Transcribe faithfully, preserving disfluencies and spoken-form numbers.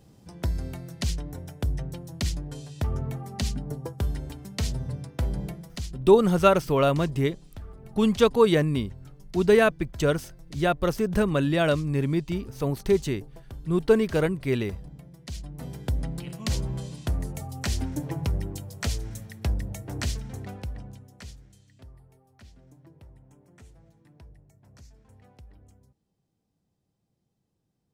दोन हजार सोळा मध्ये कुंचको यांनी उदया पिक्चर्स या प्रसिद्ध मल्याळम निर्मिती संस्थेचे नूतनीकरण केले.